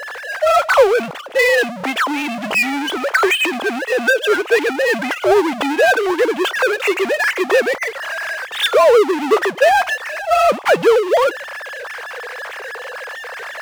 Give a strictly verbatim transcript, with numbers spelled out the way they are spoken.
Oh, stand between the Jews and the Christians and, and that sort of thing, and then before we do that, we're going to just kind of take an academic scholarly look at that. Um, I don't want...